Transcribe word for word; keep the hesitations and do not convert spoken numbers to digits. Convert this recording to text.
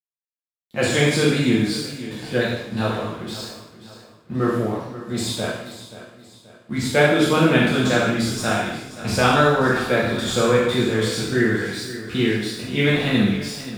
As strength so be used to protect and help others. Number four, respect. Respect was fundamental in Japanese society, and samurai were expected to show it to their superiors, peers, and even enemies